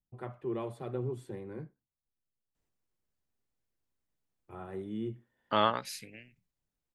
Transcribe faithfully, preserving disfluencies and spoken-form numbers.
capturar o Saddam Hussein, né? Aí, Ah, sim.